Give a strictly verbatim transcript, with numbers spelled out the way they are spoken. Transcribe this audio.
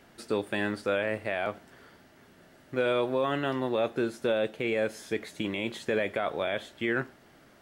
Still fans that I have. The one on the left is the K S sixteen H that I got last year.